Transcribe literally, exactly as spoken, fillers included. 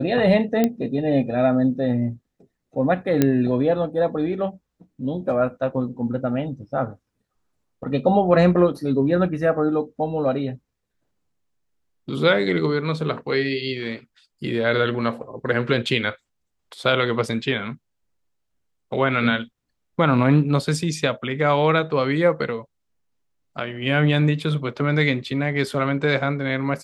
mayoría de gente que tiene claramente, por más que el gobierno quiera prohibirlo, nunca va a estar con- completamente, ¿sabes? Porque como, por ejemplo, si el gobierno quisiera prohibirlo, ¿cómo lo haría? Tú sabes que el gobierno se las puede ide- idear de alguna forma. Por ejemplo, en China. Tú sabes lo que pasa en China, ¿no? O bueno, en Sí. el, bueno, no, no sé si se aplica ahora todavía, pero a mí me habían dicho supuestamente que en China que solamente dejan tener más